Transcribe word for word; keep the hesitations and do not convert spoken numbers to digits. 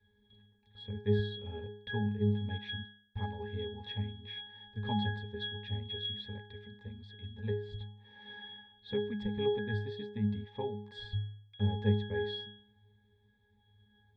So this uh, tool information panel here will change. The contents of this will change as you select different things in the list. So if we take a look at this, this is the default uh, database